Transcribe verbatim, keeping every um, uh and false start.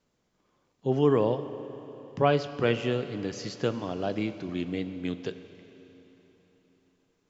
Overall, price pressure in the system are likely to remain muted.